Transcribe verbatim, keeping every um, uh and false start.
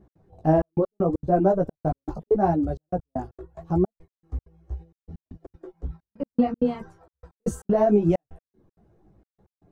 مدن وبلدان ماذا تفعل؟ أعطينا المجالات يا محمد. إسلاميات. إسلاميات.